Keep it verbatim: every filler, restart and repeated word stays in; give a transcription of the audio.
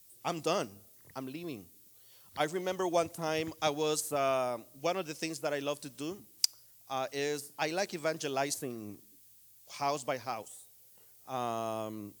I'm done. I'm leaving. I remember one time I was, uh, one of the things that I love to do uh, is I like evangelizing house by house. Um,